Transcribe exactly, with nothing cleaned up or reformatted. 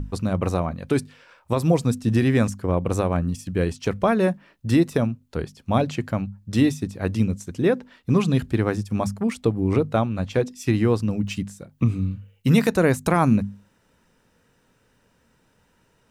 образование. То есть возможности деревенского образования себя исчерпали детям, то есть мальчикам десять-одиннадцать лет, и нужно их перевозить в Москву, чтобы уже там начать серьезно учиться. Угу. И некоторая странность